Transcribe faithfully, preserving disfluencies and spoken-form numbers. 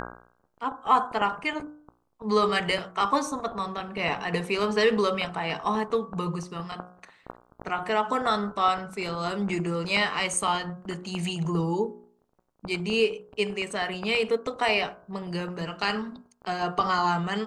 Tap oh, terakhir belum ada. Aku sempat nonton kayak ada film tapi belum yang kayak oh itu bagus banget. Terakhir aku nonton film judulnya I Saw the T V Glow. Jadi intisarinya itu tuh kayak menggambarkan eh, pengalaman